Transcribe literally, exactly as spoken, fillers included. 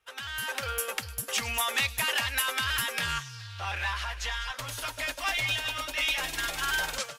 चुमा में कराना माना तो राजा रुस के कोई लुधियाना।